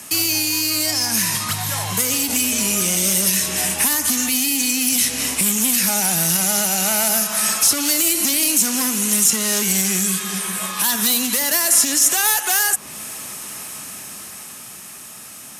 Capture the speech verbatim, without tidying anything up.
Tell you, I think that I should start by